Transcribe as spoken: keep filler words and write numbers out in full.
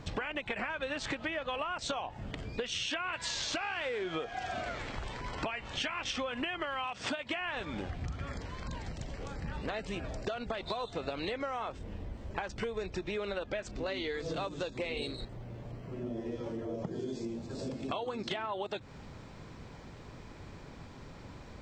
Brandon can have it. This could be a golazo. The shot save by Joshua Nemiroff again. Nicely done by both of them. Nemiroff has proven to be one of the best players of the game. Owen Gal with a